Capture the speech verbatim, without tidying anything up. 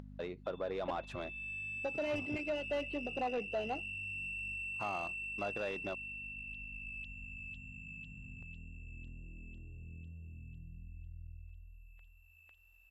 फरवरी या मार्च में। बकरा ईद में क्या होता है कि बकरा कटता है ना? हाँ, बकरा ईद में।